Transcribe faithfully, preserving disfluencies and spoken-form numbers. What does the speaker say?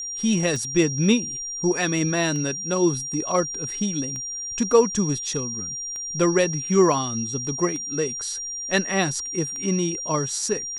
He has bid me, who am a man that knows the art of healing, to go to his children, the red Hurons of the Great Lakes, and ask if any are sick,